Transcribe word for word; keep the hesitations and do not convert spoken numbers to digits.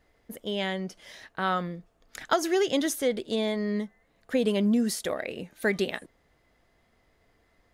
And um, I was really interested in creating a new story for dance.